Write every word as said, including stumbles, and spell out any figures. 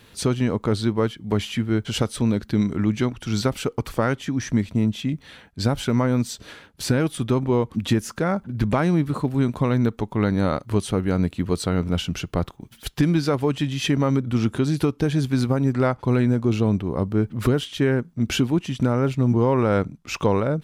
co dzień okazywać właściwy szacunek tym ludziom, którzy zawsze otwarci, uśmiechnięci, zawsze mając w sercu dobro dziecka, dbają i wychowują kolejne pokolenia wrocławianek i wrocławian w naszym przypadku. W tym zawodzie dzisiaj mamy duży kryzys, to też jest wyzwanie dla kolejnego rządu, aby wreszcie przywrócić należną rolę w szkole,